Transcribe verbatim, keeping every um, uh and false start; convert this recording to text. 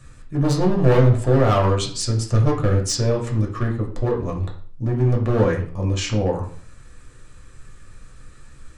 It was little more than four hours since the hooker had sailed from the creek of Portland, leaving the boy on the shore.